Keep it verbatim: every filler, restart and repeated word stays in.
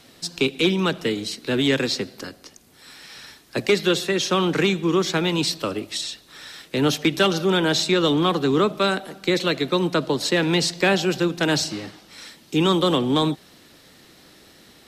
que ell mateix l'havia receptat. Aquests dos fets són rigorosament històrics. En hospitals d'una nació del nord d'Europa, que és la que compta potser amb més casos d'eutanàsia, i no en dono el nom.